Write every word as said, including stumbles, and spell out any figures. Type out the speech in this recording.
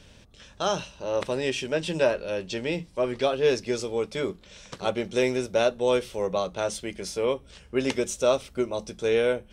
Ah, uh, funny you should mention that, uh, Jimmy. What we got here is Gears of War two. I've been playing this bad boy for about the past week or so. Really good stuff, good multiplayer.